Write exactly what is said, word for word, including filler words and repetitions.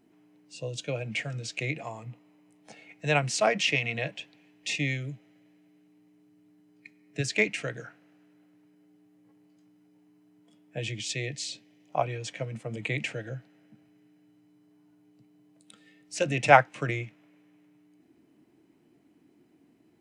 So let's go ahead and turn this gate on. And then I'm side chaining it to this gate trigger. As you can see, its audio is coming from the gate trigger. Set the attack pretty